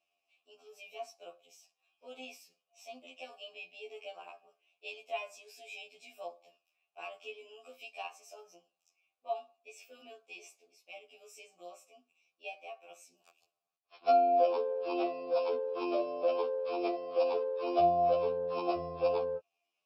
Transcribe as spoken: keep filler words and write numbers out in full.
inclusive as próprias. Por isso, sempre que alguém bebia daquela água, ele trazia o sujeito de volta, para que ele nunca ficasse sozinho. Bom, esse foi o meu texto. Espero que vocês gostem e até a próxima.